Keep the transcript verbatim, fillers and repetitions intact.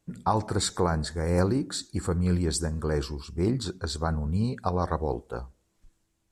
Altres clans gaèlics i famílies d'anglesos vells es van unir a la revolta.